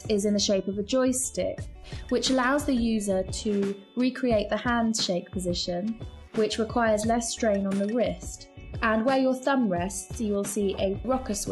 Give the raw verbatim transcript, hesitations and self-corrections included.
is in the shape of a joystick, which allows the user to recreate the handshake position, which requires less strain on the wrist. And where your thumb rests, you will see a rocker switch